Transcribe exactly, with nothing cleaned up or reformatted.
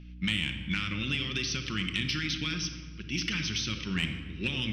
Man, not only are they suffering injuries, Wes, but these guys are suffering long